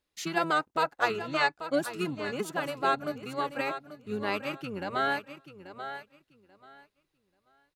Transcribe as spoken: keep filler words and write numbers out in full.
शिरो मागपाक आयिल्ल्यांक असली मनीसघाणी वागणूक दिवप रे युनायटेड किंगडमांत?